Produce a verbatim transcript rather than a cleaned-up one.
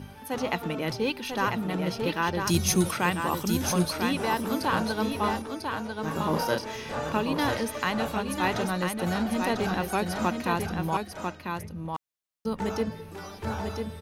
Z D F-Mediathek starten nämlich gerade die True Crime Wochen und die werden unter anderem von unter anderem gehostet. Paulina ist eine von zwei Journalistinnen hinter dem Erfolgspodcast Erfolgspodcast mit dem mit dem